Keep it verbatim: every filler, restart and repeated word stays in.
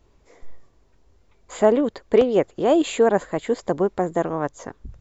салют привет я еще раз хочу с тобой поздороваться